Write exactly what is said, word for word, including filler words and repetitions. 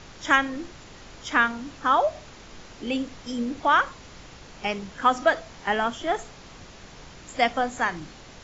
Chan Chang-Hao, Linn Ying-Hua, and Cuthbert Aloysius Stephenson.